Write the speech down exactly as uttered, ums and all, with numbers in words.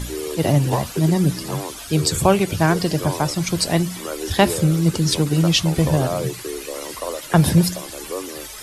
mit einem leitenden Ermittler. Demzufolge plante der Verfassungsschutz ein Treffen mit den slowenischen Behörden. Am fünften